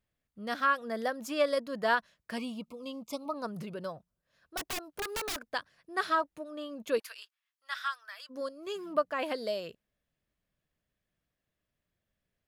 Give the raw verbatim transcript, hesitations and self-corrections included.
ꯅꯍꯥꯛꯅ ꯂꯝꯖꯦꯜ ꯑꯗꯨꯗ ꯀꯔꯤꯒꯤ ꯄꯨꯛꯅꯤꯡ ꯆꯪꯕ ꯉꯝꯗ꯭ꯔꯤꯕꯅꯣ? ꯃꯇꯝ ꯄꯨꯝꯅꯃꯛꯇ ꯅꯍꯥꯛ ꯄꯨꯛꯅꯤꯡ ꯆꯣꯏꯊꯣꯛꯏ꯫ ꯅꯍꯥꯛꯅ ꯑꯩꯕꯨ ꯅꯤꯡꯕ ꯀꯥꯏꯍꯜꯂꯦ꯫